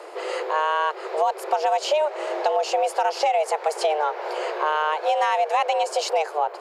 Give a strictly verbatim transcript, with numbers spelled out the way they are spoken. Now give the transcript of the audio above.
вод споживачів, тому що місто розширюється постійно, і на відведення стічних вод.